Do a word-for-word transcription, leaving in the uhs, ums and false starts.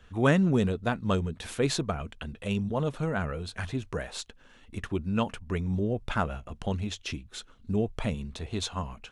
Gwen Wynne at that moment to face about and aim one of her arrows at his breast. It would not bring more pallor upon his cheeks, nor pain to his heart.